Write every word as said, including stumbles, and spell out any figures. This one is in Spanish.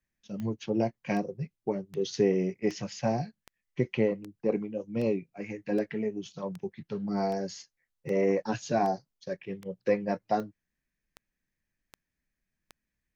usa mucho la carne cuando se es asada, que quede en un término medio. Hay gente a la que le gusta un poquito más eh, asada, o sea, que no tenga tanto